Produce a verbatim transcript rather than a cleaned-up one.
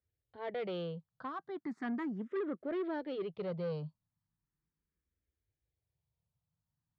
அடடே, காப்பீட்டு சந்தா இவ்வளவு குறைவாக இருக்கிறதே.